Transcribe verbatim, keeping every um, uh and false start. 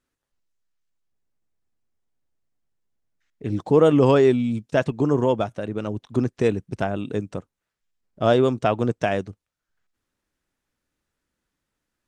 الكرة اللي هو ال- بتاعت الجون الرابع تقريبا او الجون الثالث بتاع الانتر. ايوه بتاع جون التعادل.